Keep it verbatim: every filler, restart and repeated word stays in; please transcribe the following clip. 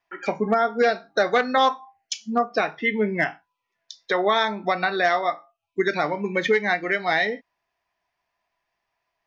ขอบคุณมากเพื่อนแต่ว่านอกนอกจากที่มึงอ่ะจะว่างวันนั้นแล้วอ่ะกูจะถามว่ามึงมาช่วยงานกูได้ไหม